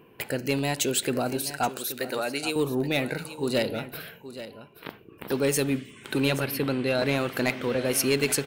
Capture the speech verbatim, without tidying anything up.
कर दिया मैच और उसके बाद उस आप उस पर दबा दीजिए, वो रूम में एंटर हो जाएगा हो जाएगा तो गाइस अभी दुनिया भर से बंदे आ रहे हैं और कनेक्ट हो रहा है गाइस, ये देख सकते